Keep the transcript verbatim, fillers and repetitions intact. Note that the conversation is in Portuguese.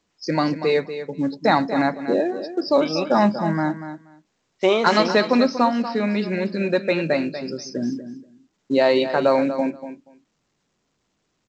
se manter por muito tempo, né? Porque as pessoas sim, cansam, né? Sim, a não sim, ser quando são sim. filmes muito independentes, assim. E aí cada um...